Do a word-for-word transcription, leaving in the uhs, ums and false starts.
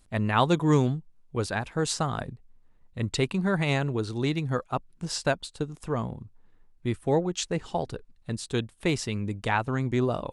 And now the groom was at her side, and taking her hand was leading her up the steps to the throne, before which they halted and stood facing the gathering below.